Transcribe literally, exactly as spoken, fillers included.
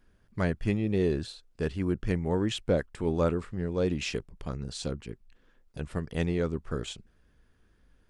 My opinion is that he would pay more respect to a letter from your ladyship upon this subject than from any other person.